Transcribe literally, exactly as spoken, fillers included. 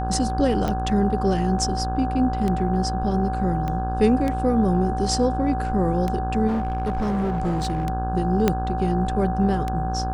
Missus Blaylock turned a glance of speaking tenderness upon the colonel, fingered for a moment the silvery curl that drooped upon her bosom, then looked again toward the mountains.